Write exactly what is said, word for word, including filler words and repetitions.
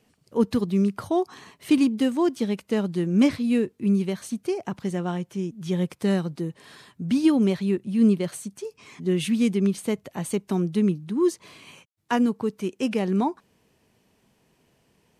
Autour du micro, Philippe Deveau, directeur de Mérieux Université, après avoir été directeur de Bio-Mérieux University de juillet deux mille sept à septembre deux mille douze. À nos côtés également,